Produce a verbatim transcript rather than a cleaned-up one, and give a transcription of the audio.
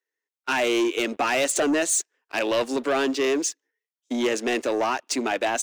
I am biased on this. I love LeBron James. He has meant a lot to my basketball.